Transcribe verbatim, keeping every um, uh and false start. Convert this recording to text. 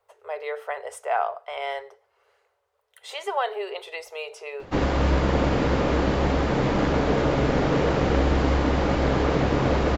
my dear friend Estelle, and she's the one who introduced me to